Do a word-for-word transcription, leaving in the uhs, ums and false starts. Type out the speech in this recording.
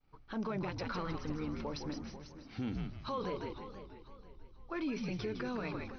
I'm going back to call in some reinforcements. Hmm. Hold it. Where do you think you're going?